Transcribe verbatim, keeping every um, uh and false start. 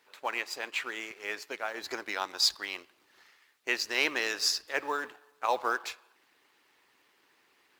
twentieth century is the guy who's going to be on the screen. His name is Edward Albert